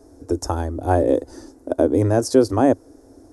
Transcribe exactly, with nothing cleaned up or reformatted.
at the time. I, I mean, that's just my